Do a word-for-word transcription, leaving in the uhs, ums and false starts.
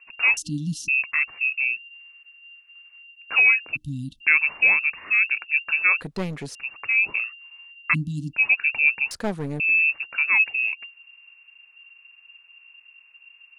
Stylus. Bird. Dangerous. And by the discovering a